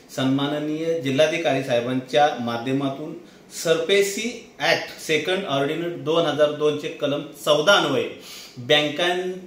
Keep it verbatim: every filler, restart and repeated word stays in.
सन्माननीय जिल्हाधिकारी साहेबांच्या माध्यमातून सरफेसी ऍक्ट सेकंड ऑर्डिनन्स दोन हजार दोन चे कलम चौदा अन्वये बँकां